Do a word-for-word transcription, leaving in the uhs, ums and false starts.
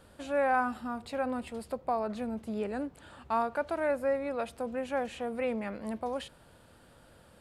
Вчера ночью выступала Дженет Йеллен, которая заявила, что в ближайшее время повышение